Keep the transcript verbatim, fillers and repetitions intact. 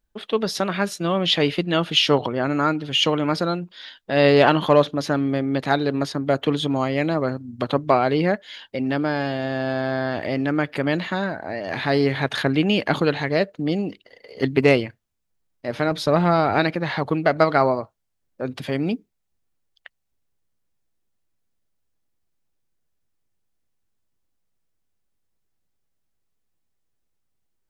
شفته، بس انا حاسس ان هو مش هيفيدني قوي في الشغل. يعني انا عندي في الشغل مثلا، آه، انا خلاص مثلا م- متعلم مثلا بقى تولز معينه ب- بطبق عليها. انما انما كمنحه آه، هي هتخليني اخد الحاجات من البدايه. فانا بصراحه انا كده هكون بقى برجع ورا. انت فاهمني؟